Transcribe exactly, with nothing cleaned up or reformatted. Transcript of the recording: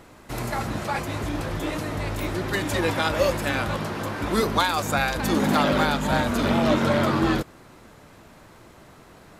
We pretty T, they call it Uptown. We're Wild Side too, they call it Wild Side too.